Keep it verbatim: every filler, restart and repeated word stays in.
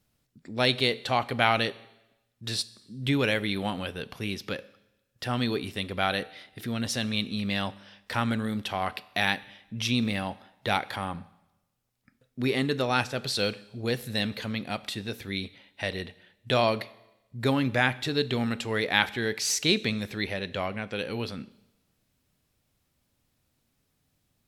like it, talk about it, just do whatever you want with it, please. But tell me what you think about it. If you want to send me an email, commonroomtalk at gmail dot com. We ended the last episode with them coming up to the three-headed dog, going back to the dormitory after escaping the three-headed dog. Not that it wasn't